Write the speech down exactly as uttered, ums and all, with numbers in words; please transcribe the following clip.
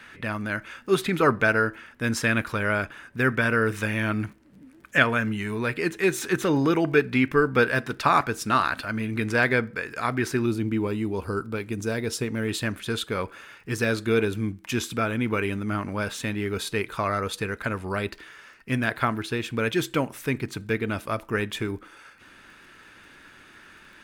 down there. Those teams are better than Santa Clara. They're better than L M U. Like it's it's it's a little bit deeper, but at the top it's not. I mean, Gonzaga, obviously losing B Y U will hurt, but Gonzaga, Saint Mary's, San Francisco is as good as just about anybody in the Mountain West. San Diego State, Colorado State are kind of right in that conversation, but I just don't think it's a big enough upgrade to